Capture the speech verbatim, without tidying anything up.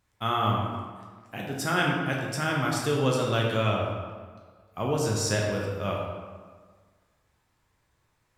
Um, at the time, at the time, I still wasn't like uh, I wasn't set with uh